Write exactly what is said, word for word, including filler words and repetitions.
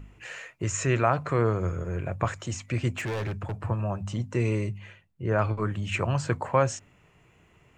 Et c'est là que la partie spirituelle proprement dite et, et la religion se croisent.